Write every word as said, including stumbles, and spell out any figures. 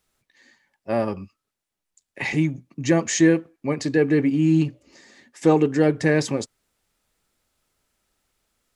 Um, he jumped ship, went to W W E, failed a drug test, went